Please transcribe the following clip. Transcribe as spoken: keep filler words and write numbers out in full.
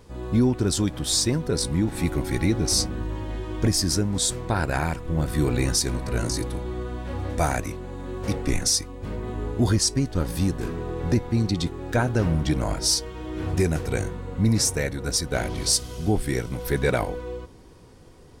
e outras oitocentas mil ficam feridas? Precisamos parar com a violência no trânsito. Pare e pense. O respeito à vida depende de cada um de nós. Denatran, Ministério das Cidades, Governo Federal.